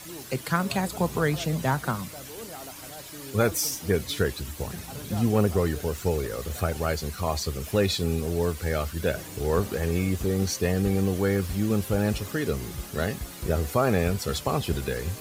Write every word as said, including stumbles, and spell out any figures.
at comcast corporation dot com. Let's get straight to the point. You want to grow your portfolio to fight rising costs of inflation or pay off your debt or anything standing in the way of you and financial freedom, right? Yahoo Finance, our sponsor today,